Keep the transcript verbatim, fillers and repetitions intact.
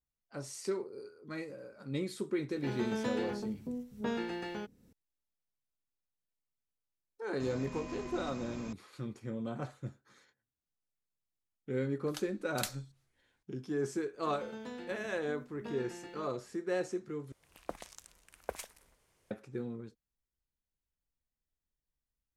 a seu, mas, nem super inteligência, algo assim. Ah, ia me contentar, né? Não, não tenho nada. Eu ia me contentar. Porque se, ó, é, é porque, se, ó, se desse pra eu ver, é porque tem um,